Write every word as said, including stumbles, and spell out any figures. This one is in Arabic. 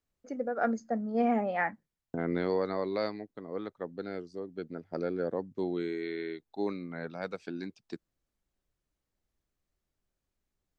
اللي ببقى مستنياها يعني. يعني هو انا والله ممكن اقول لك ربنا يرزقك بابن الحلال يا رب، ويكون الهدف اللي انت